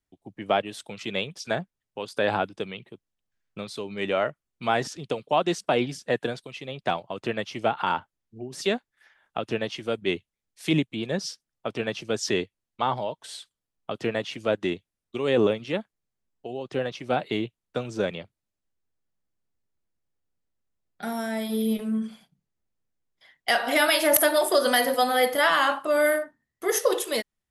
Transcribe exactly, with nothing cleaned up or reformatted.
ocupe vários continentes, né? Posso estar errado também, que eu não sou o melhor. Mas, então, qual desse país é transcontinental? Alternativa A, Rússia. Alternativa B, Filipinas. Alternativa C, Marrocos. Alternativa D, Groenlândia. Ou alternativa E, Tanzânia. Ai... Eu, realmente essa tá confusa, mas eu vou na letra A por, por chute mesmo.